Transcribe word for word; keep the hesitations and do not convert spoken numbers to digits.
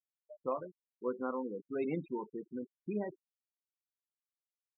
Sorry was not only a great intellectual fisherman, he had